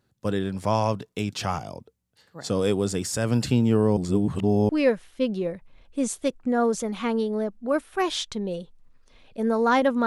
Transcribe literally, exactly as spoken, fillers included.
but it involved a child. Correct. So it was a seventeen-year-old queer figure. His thick nose and hanging lip were fresh to me. In the light of my